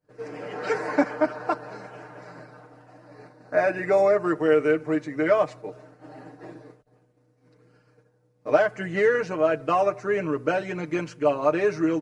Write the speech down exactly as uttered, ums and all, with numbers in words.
And you go everywhere then preaching the gospel. Well, after years of idolatry and rebellion against God, Israel